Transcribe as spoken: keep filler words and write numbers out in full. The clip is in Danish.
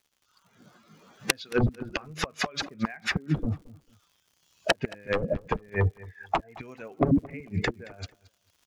Altså, jeg er bange for, at folk skal mærke følelser. At, øh, at øh, ej, det var da ubehageligt, det der